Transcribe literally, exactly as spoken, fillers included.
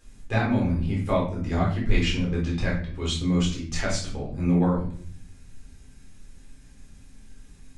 That moment, he felt that the occupation of a detective was the most detestable in the world.